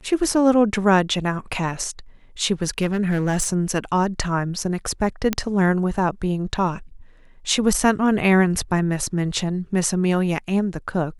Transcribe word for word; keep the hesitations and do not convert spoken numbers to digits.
She was a little drudge and outcast. She was given her lessons at odd times and expected to learn without being taught. She was sent on errands by Miss Minchin, Miss Amelia, and the cook,